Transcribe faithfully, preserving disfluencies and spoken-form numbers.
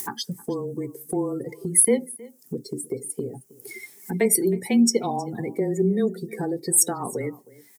attach the foil with foil adhesive, which is this here. And basically you paint it on and it goes a milky colour to start with,